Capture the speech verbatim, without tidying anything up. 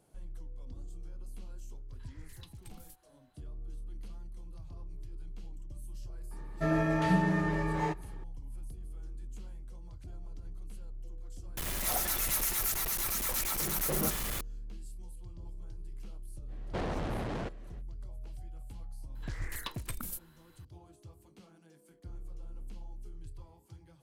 Ein guck bei manchen wäre das falsch, doch bei dir ist das korrekt. Und ja, ich bin krank und da haben wir den Punkt. Du bist so scheiße. Du fährst tiefer in die Train, komm, erklär mal dein Konzept. Du packst Scheiße. Ich muss wohl noch mal in die Klapse. Guck, mein Kopfbau wieder Faxen. Heute brauch ich davon keine, ich fick einfach deine Frau und fühl mich darauf hingehalten.